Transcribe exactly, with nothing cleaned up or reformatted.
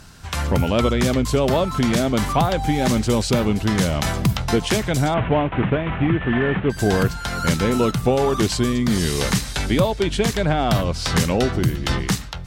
From eleven a.m. until one p.m. and five p.m. until seven p.m. The Chicken House wants to thank you for your support, and they look forward to seeing you. The Opie Chicken House in Opie.